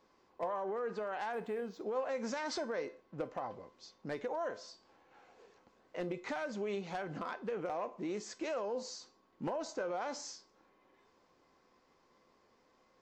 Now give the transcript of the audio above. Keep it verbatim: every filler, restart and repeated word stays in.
or our words or our attitudes will exacerbate the problems, make it worse. And because we have not developed these skills, most of us,